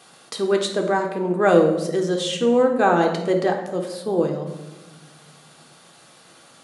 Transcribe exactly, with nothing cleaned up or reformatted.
to which the bracken grows is a sure guide to the depth of soil.